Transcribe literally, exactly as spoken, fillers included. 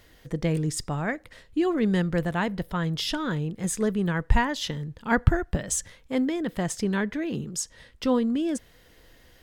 The Daily Spark, you'll remember that I've defined shine as living our passion, our purpose, and manifesting our dreams. Join me as